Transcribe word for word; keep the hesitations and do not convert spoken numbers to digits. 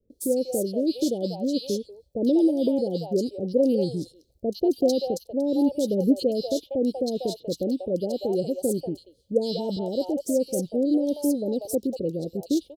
सर्वेषु राज्येषु तमिळुनाडुराज्यम् अग्रणीः। तत्र च चत्वारिंशदधिकषट्पञ्चाशत्शतं प्रजातयः सन्ति, याः भारतस्य सम्पूर्णासु वनस्पतिप्रजातिषु